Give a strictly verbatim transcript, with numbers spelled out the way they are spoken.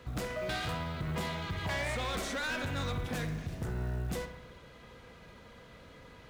So I tried another peck.